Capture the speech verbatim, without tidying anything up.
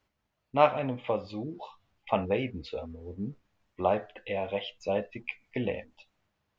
Nach einem Versuch, van Weyden zu ermorden, bleibt er rechtzeitig gelähmt.